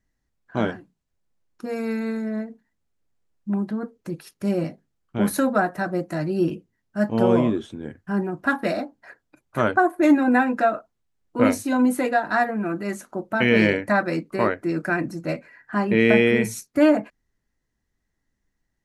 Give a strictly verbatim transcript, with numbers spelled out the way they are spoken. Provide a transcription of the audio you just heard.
はい。はい。で、戻ってきて、おはい。蕎麦食べたり、あああ、いいでと、すね。あの、パフェはい。パフェのなんか、美はい。味しいお店があるので、そこパフェええ、食べてっはい。ていう感じで、はい、一泊ええ、して、